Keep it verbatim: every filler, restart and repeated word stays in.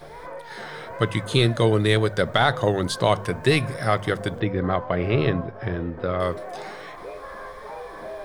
But you can't go in there with the backhoe and start to dig out. You have to dig them out by hand. And uh,